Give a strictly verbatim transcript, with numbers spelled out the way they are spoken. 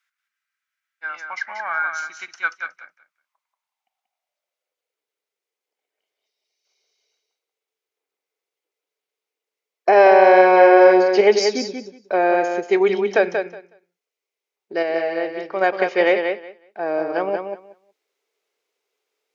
Et, euh, franchement, euh, c'était top. top, top. Euh, je dirais le sud, euh, c'était Wellington, la, la ville qu'on a préférée. Euh, vraiment,